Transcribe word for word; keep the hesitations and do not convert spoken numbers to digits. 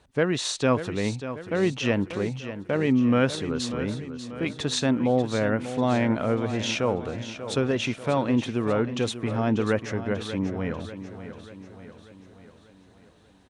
Very stealthily, very gently, very mercilessly, Victor sent Morlvera flying over his shoulder, so that she fell into the road just behind the retrogressing wheel.